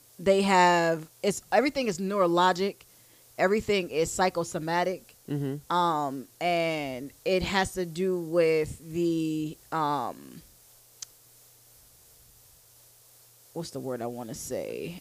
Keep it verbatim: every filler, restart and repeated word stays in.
They have it's everything is neurologic, everything is psychosomatic, mm-hmm. um, and it has to do with the um, what's the word I want to say?